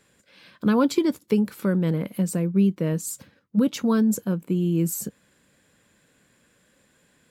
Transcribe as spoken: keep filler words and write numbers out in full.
And I want you to think for a minute as I read this, which ones of these